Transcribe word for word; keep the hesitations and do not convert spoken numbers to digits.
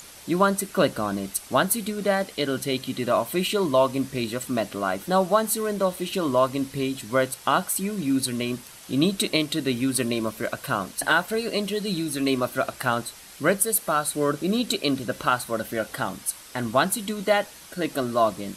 You want to click on it. Once you do that, it'll take you to the official login page of MetLife. Now once you're in the official login page where it asks you username, you need to enter the username of your account. After you enter the username of your account, where it says password, you need to enter the password of your account. And once you do that, click on login.